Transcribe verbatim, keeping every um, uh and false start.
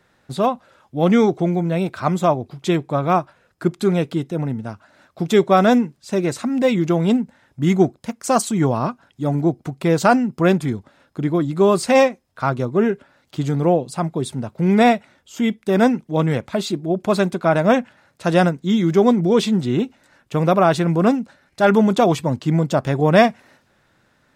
원유 공급량이 감소하고 국제유가가 급등했기 때문입니다. 국제유가는 세계 삼 대 유종인 미국 텍사스유와 영국 북해산 브렌트유 그리고 이것의 가격을 기준으로 삼고 있습니다. 국내 수입되는 원유의 팔십오 퍼센트가량을 차지하는 이 유종은 무엇인지 정답을 아시는 분은 짧은 문자 오십 원, 긴 문자 백 원에